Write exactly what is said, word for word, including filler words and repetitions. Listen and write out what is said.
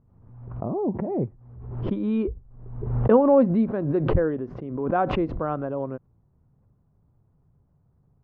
Oh, okay. He Illinois' defense did carry this team, but without Chase Brown, that Illinois